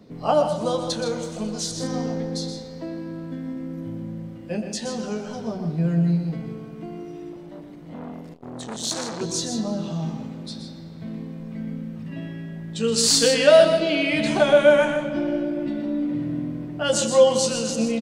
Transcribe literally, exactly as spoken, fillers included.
I've loved her from the start, and tell her how I'm yearning to say what's in my heart. Just say I need her as roses need